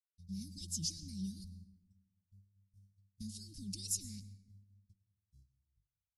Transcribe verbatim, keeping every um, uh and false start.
来回挤上奶油，把放口遮起来。